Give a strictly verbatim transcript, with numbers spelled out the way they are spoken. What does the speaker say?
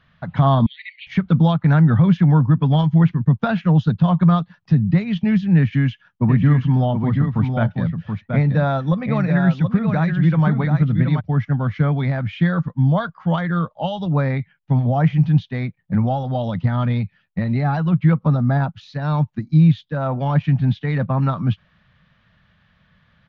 com. My name is Chip the Block, and I'm your host, and we're a group of law enforcement professionals that talk about today's news and issues, but we do it from a law enforcement perspective. And uh, let me go and introduce the crew. Guys, if you don't mind waiting for the video portion of our show, we have Sheriff Mark Kreider all the way from Washington State and Walla Walla County. And yeah, I looked you up on the map, south, the east, uh, Washington State, if I'm not mistaken.